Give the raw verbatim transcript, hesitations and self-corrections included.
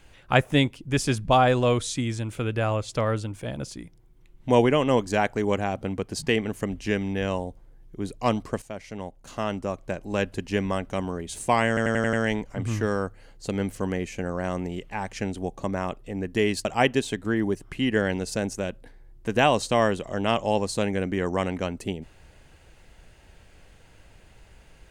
I think this is buy low season for the Dallas Stars in fantasy. Well, we don't know exactly what happened, but the statement from Jim Nill, it was unprofessional conduct that led to Jim Montgomery's firing. I'm mm-hmm. sure some information around the actions will come out in the days. But I disagree with Peter in the sense that the Dallas Stars are not all of a sudden going to be a run-and-gun team.